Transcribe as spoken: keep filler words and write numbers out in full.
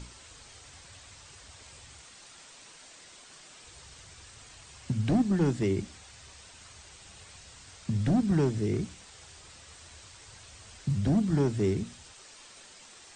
W, W, W,